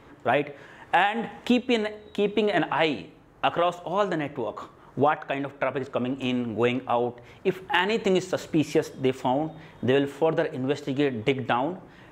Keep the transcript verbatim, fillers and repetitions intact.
right? And keeping, keeping an eye across all the network, what kind of traffic is coming in, going out. If anything is suspicious they found, they will further investigate, dig down,